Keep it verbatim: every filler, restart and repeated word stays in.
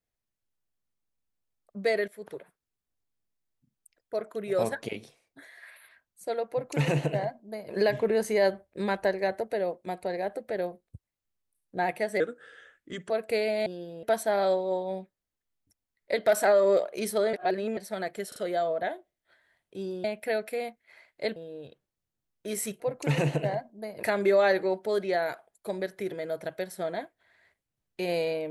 ver el futuro. Por curiosa, Ok. solo por curiosidad. me- La curiosidad mata al gato, pero mató al gato, pero nada que hacer. Y porque el pasado, el pasado hizo de mí la persona que soy ahora. Y eh, creo que el, y si por curiosidad me cambio algo, podría convertirme en otra persona. eh,